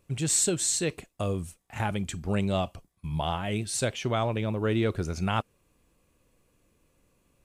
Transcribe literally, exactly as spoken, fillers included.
I'm just so sick of having to bring up my sexuality on the radio because it's not